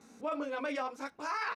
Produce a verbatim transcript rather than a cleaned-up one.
ว่ามึงอะไม่ยอมซักผ้า